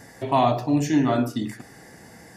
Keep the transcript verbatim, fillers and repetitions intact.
化通讯软体